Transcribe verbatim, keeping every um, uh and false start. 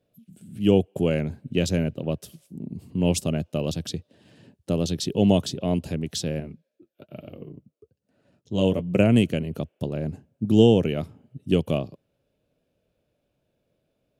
joukkueen jäsenet ovat nostaneet tällaiseksi, tällaiseksi omaksi anthemikseen äh, Laura Braniganin kappaleen Gloria, joka